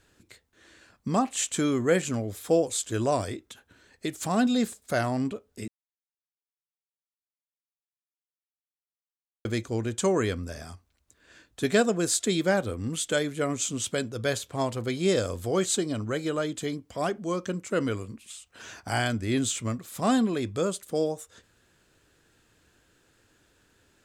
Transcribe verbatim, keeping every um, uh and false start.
Much to Reginald Fort's delight, it finally found its Civic Auditorium there. Together with Steve Adams, Dave Johnson spent the best part of a year voicing and regulating pipework and tremulance, and the instrument finally burst forth